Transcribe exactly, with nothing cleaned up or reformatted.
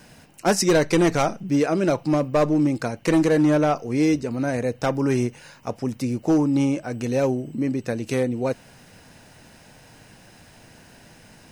An sigira kɛnɛ kan bi an bɛna kuma babu min kan kɛrɛnkɛrɛnnenya la o ye jamana yɛrɛ taabolo ye a politiki kow ni a gɛlɛyaw min bɛ tali kɛ ni waati